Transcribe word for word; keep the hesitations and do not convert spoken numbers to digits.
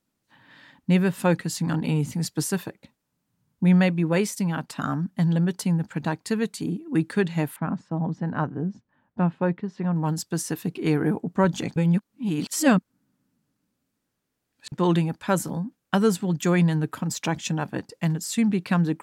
never focusing on anything specific. We may be wasting our time and limiting the productivity we could have for ourselves and others by focusing on one specific area or project. When you're so building a puzzle, others will join in the construction of it, and it soon becomes a